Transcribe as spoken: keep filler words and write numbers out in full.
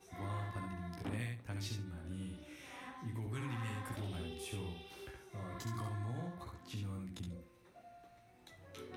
우아반님들의 당신만이, 이 곡은 리메이크도 많죠. 어, 김건모, 곽진원, 김